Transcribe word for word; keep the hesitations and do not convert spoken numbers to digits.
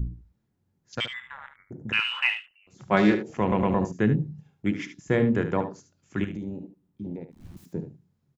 Fired from Lonsden, which sent the dogs fleeing in an instant.